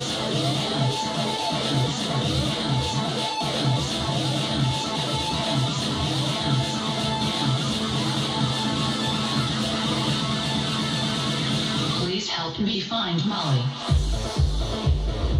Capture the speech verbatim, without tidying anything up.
Please help me find Molly.